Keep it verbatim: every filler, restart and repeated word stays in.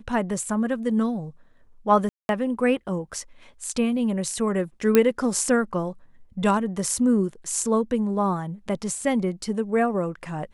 occupied the summit of the knoll, while the seven great oaks, standing in a sort of druidical circle, dotted the smooth, sloping lawn that descended to the railroad cut.